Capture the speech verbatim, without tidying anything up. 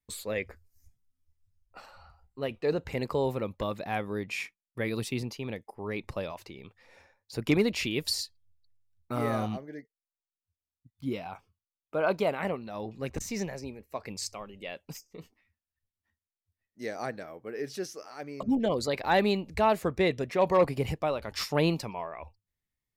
like like they're the pinnacle of an above average regular season team and a great playoff team. So give me the Chiefs. Yeah, um, I'm gonna. Yeah, but again, I don't know. Like the season hasn't even fucking started yet. Yeah, I know, but it's just, I mean... Who knows? Like, I mean, God forbid, but Joe Burrow could get hit by, like, a train tomorrow.